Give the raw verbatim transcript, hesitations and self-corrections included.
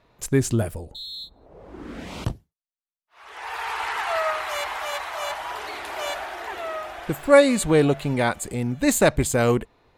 to this level. The phrase we're looking at in this episode